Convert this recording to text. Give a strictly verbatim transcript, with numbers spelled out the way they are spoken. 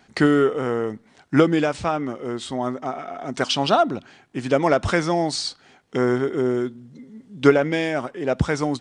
que euh, l'homme et la femme euh, sont in interchangeables. Évidemment, la présence euh, euh, de la mère et la présence